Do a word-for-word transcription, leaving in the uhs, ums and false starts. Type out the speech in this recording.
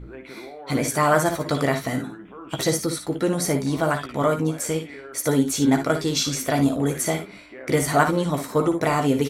Henny stála za fotografem a přes tu skupinu se dívala k porodnici, stojící na protější straně ulice, kde z hlavního vchodu právě